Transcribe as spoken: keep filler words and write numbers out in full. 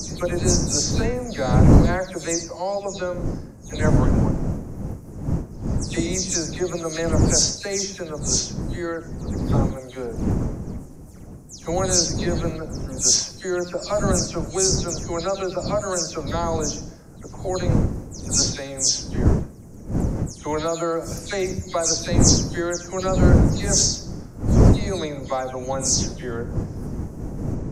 but it is the same God who activates all of them and everyone. To each is given the manifestation of the Spirit for the common good. To one is given through the Spirit the utterance of wisdom, to another the utterance of knowledge, according to the same Spirit. To another faith by the same Spirit, to another gifts of healing by the one Spirit,